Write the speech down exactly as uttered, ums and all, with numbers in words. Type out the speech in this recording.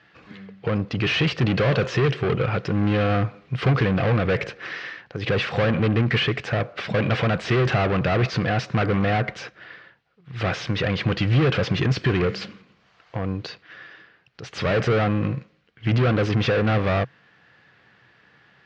Und die Geschichte, die dort erzählt wurde, hat in mir einen Funkel in den Augen erweckt, dass ich gleich Freunden den Link geschickt habe, Freunden davon erzählt habe. Und da habe ich zum ersten Mal gemerkt, was mich eigentlich motiviert, was mich inspiriert. Und das zweite an Video, an das ich mich erinnere, war